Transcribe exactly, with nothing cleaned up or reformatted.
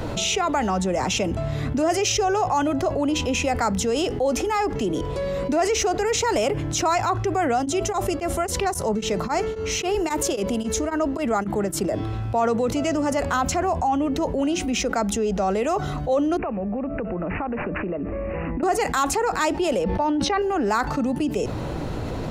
সবার নজরে আসেন। দু হাজার ষোলো অনূর্ধ্ব উনিশ এশিয়া কাপ জয়ী অধিনায়ক তিনি। দু হাজার সতেরো সালের ছয় অক্টোবর রঞ্জি ট্রফিতে ফার্স্ট ক্লাস অভিষেক হয়। সেই ম্যাচে তিনি চুরানব্বই রান করেছিলেন। পরবর্তীতে দু হাজার আঠারো অনূর্ধ্ব উনিশ বিশ্বকাপ জয়ী দলেরও অন্যতম গুরুত্বপূর্ণ সদস্য ছিলেন। দু হাজার আঠারো আইপিএলে পঞ্চান্ন লাখ রুপিতে